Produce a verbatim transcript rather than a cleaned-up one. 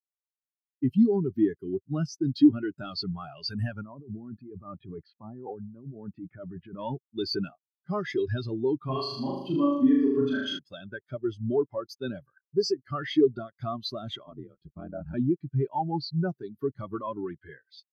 If you own a vehicle with less than two hundred thousand miles and have an auto warranty about to expire or no warranty coverage at all, listen up. CarShield has a low-cost month-to-month vehicle protection plan that covers more parts than ever. Visit carshield dot com slash audio to find out how you can pay almost nothing for covered auto repairs.